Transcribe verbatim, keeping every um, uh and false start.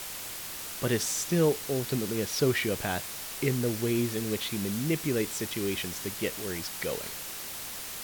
but is still ultimately a sociopath in the ways in which he manipulates situations to get where he's going.